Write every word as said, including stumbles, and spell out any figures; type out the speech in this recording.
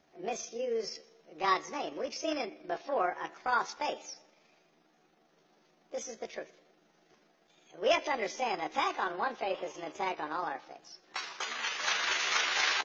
misuse God's name. We've seen it before, a cross face. This is the truth. We have to understand, an attack on one faith is an attack on all our faiths.